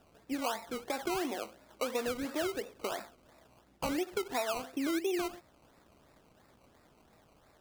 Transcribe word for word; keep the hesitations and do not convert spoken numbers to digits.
You lost your stuffed animal, or one of your blankets to us. And Mister Pearl, maybe next